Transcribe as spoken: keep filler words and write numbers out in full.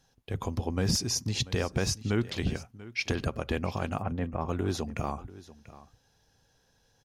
Der Kompromiss ist nicht der bestmögliche, stellt aber dennoch eine annehmbare Lösung dar.